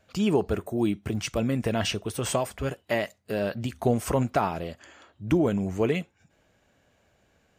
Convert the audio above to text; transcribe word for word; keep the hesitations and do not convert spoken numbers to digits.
L'obiettivo per cui principalmente nasce questo software è eh, di confrontare due nuvole